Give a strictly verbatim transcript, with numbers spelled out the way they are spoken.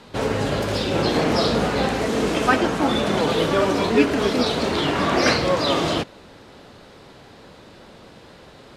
Хватит солнце.